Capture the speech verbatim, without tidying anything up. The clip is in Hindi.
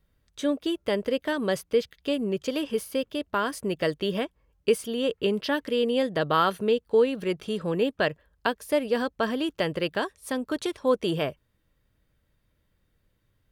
चूंकि तंत्रिका मस्तिष्क के निचले हिस्से के पास निकलती है, इसलिए इंट्राक्रैनियल दबाव में कोई वृद्धि होने पर अक्सर यह पहली तंत्रिका संकुचित होती है।